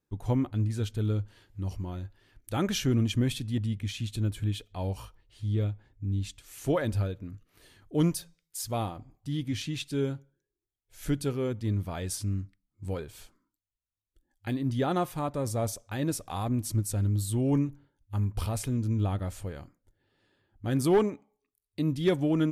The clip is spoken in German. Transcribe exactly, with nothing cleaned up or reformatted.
bekommen an dieser Stelle nochmal Dankeschön und ich möchte dir die Geschichte natürlich auch hier nicht vorenthalten. Und zwar die Geschichte Füttere den weißen Wolf. Ein Indianervater saß eines Abends mit seinem Sohn am prasselnden Lagerfeuer. »Mein Sohn, in dir wohnen